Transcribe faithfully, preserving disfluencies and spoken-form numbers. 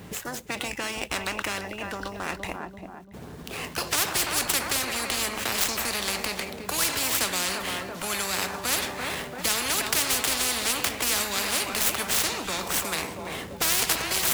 First बैठेगा ये M N gallery, दोनों मैट है। तो आप भी पूछ सकते हैं ब्यूटी एंड फैशन से रिलेटेड कोई भी सवाल बोलो ऐप पर। डाउनलोड करने के लिए लिंक दिया हुआ है डिस्क्रिप्शन बॉक्स में।